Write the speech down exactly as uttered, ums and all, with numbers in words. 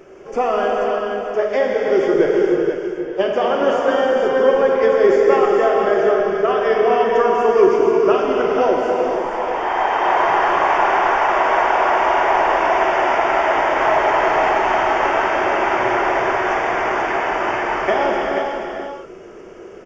time to end this event and to understand that drilling is a stopgap measure, not a long-term solution, not even close.